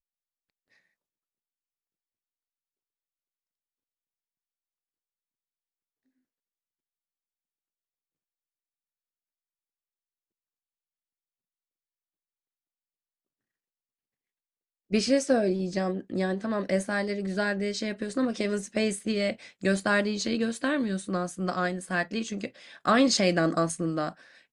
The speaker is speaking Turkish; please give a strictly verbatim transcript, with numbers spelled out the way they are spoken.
Bir şey söyleyeceğim. Yani tamam, eserleri güzel diye şey yapıyorsun ama Kevin Spacey'ye gösterdiği şeyi göstermiyorsun aslında, aynı sertliği. Çünkü aynı şeyden aslında.